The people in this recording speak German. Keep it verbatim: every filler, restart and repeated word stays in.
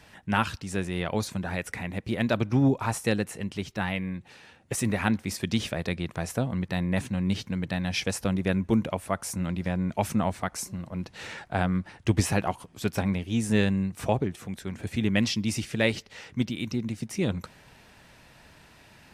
nach dieser Serie aus, von daher jetzt kein Happy End, aber du hast ja letztendlich dein, es in der Hand, wie es für dich weitergeht, weißt du, und mit deinen Neffen und Nichten und mit deiner Schwester und die werden bunt aufwachsen und die werden offen aufwachsen und ähm, du bist halt auch sozusagen eine riesen Vorbildfunktion für viele Menschen, die sich vielleicht mit dir identifizieren.